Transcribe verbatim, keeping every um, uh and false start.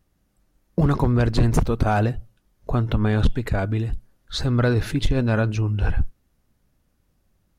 Una convergenza totale, quanto mai auspicabile, sembra difficile da raggiungere.